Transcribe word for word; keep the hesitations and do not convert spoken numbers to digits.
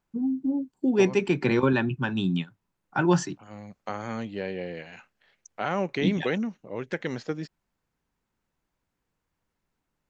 Un, un juguete que creó la misma niña. Algo así. Ah, ah, ya, ya, ya. Ah, ok, Y ya. bueno, ahorita que me estás diciendo.